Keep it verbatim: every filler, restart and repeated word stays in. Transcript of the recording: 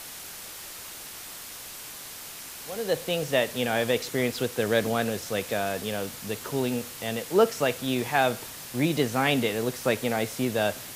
One of the things that, you know, I've experienced with the red one was like, uh, you know, the cooling, and it looks like you have redesigned it. It looks like, you know, I see the